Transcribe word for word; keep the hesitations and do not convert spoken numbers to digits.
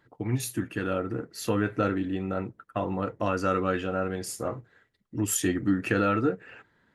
Komünist ülkelerde, Sovyetler Birliği'nden kalma Azerbaycan, Ermenistan, Rusya gibi ülkelerde